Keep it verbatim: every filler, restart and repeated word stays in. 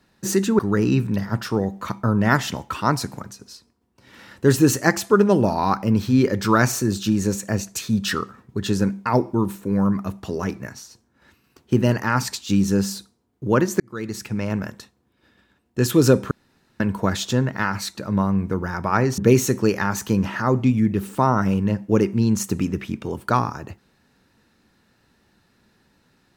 situation grave natural co- or national consequences. There's this expert in the law, and he addresses Jesus as teacher, which is an outward form of politeness. He then asks Jesus, "What is the greatest commandment?" This was a common question asked among the rabbis, basically asking, how do you define what it means to be the people of God?